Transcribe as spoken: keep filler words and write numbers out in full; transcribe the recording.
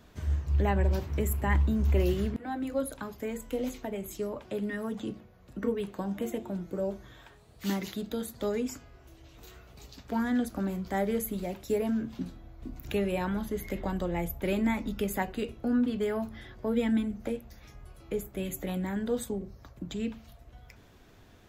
La verdad está increíble. Bueno, amigos, ¿a ustedes qué les pareció el nuevo Jeep Rubicon que se compró Marquitos Toys? Pongan en los comentarios si ya quieren que veamos este cuando la estrena y que saque un video, obviamente, este estrenando su Jeep.